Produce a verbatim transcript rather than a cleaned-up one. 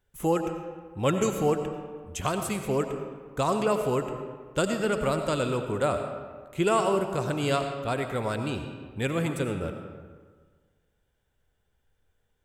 Fort, మండు fort, Jhansi fort, Kangla fort తదితర ప్రాంతాలలో కూడా ఖిలా ఔర్ కహనియా కార్యక్రమాన్ని నిర్వహించనున్నారు.